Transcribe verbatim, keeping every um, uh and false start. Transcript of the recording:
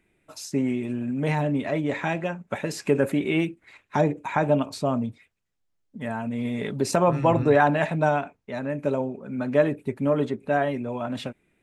شخصي المهني اي حاجه، بحس كده في ايه، حاجه حاجه نقصاني. يعني بسبب برضو، امم يعني احنا يعني انت لو المجال التكنولوجي بتاعي اللي هو انا شغال